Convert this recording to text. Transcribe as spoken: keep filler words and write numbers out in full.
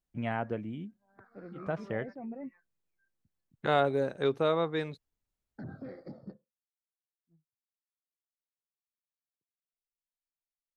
alinhado ali e tá certo. Cara, eu tava vendo.